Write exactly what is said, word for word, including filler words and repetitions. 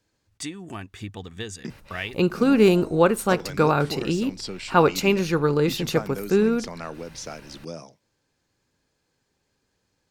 do want people to visit, right? Including what it's like oh, to go out to eat, how it changes your relationship with food. On our website as well.